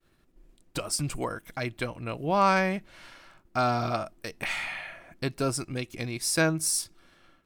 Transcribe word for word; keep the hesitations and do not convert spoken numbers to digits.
doesn't work. I don't know why. Uh, it, it doesn't make any sense.